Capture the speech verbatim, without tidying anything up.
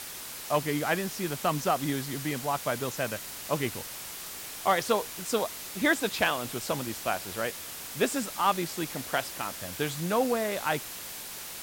Okay, I didn't see the thumbs up. You was, you're being blocked by Bill's head there. Okay, cool. All right, so so here's the challenge with some of these classes, right? This is obviously compressed content. There's no way I